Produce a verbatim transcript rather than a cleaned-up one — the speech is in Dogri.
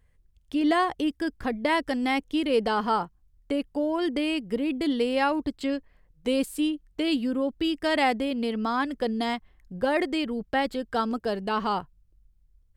किला इक खड्ढै कन्नै घिरे दा हा ते कोल दे ग्रिड लेआउट च देसी ते यूरोपी घरै दे निर्माण कन्नै गढ़ दे रूपै च कम्म करदा हा।